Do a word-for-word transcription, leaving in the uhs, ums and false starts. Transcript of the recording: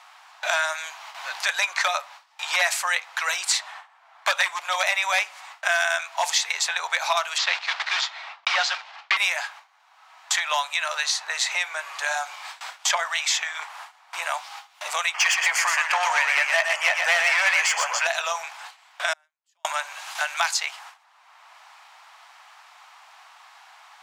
Um, the link-up, yeah, for it, great. But they would know it anyway. Um, obviously, it's a little bit harder with Sekou because he hasn't been here too long. You know, there's there's him and um, Tyrese who, you know, they've only just been through the door really, and, and, and yet they're, they're the earliest ones, let alone uh, Tom and, and Matty.